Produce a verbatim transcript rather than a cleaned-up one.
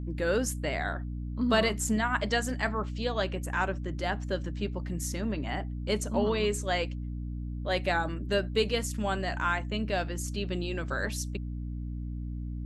goes there, mm-hmm. but it's not, it doesn't ever feel like it's out of the depth of the people consuming it. It's mm-hmm. always like, like um the biggest one that I think of is Steven Universe.